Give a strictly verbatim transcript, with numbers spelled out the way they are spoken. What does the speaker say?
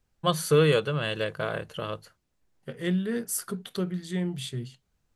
Ama sığıyor değil mi ele gayet rahat. Ya elle sıkıp tutabileceğim bir şey.